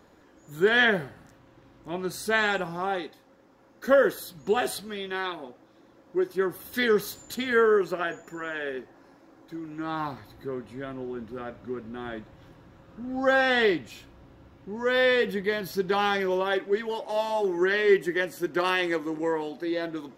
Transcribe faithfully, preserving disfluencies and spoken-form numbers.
There, on the sad height, curse, bless me now. With your fierce tears I'd pray. Do not go gentle into that good night. Rage, rage against the dying of the light. We will all rage against the dying of the world, the end of the